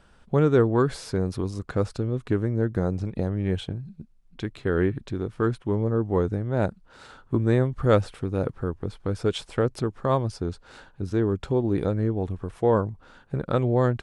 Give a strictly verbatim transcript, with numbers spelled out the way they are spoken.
One of their worst sins was the custom of giving their guns and ammunition to carry to the first woman or boy they met, whom they impressed for that purpose by such threats or promises as they were totally unable to perform, and unwarranted